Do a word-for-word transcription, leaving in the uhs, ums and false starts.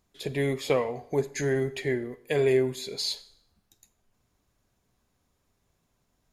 to do so withdrew to Eleusis.